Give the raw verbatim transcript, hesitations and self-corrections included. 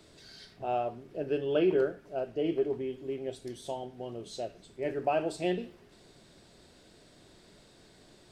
Um, and then later, uh, David will be leading us through Psalm one oh seven. So if you have your Bibles handy,